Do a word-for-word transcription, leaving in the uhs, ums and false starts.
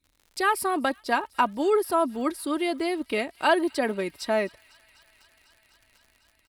बच्चासँ बच्चा आ बूढ़सँ बूढ़ सूर्यदेवकेँ अर्घ्य चढ़बैत छथि।